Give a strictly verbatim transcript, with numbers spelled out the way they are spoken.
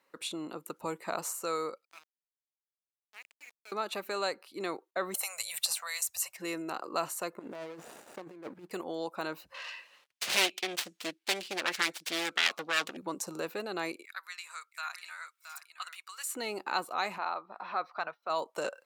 description of the podcast. So, so much. I feel like, you know, everything that you've just raised, particularly in that last segment there, is something that we can all kind of take into the thinking that we're trying to do about the world that we want to live in. And I, I really hope that, you know, that, you know, other people listening, as I have, have kind of felt that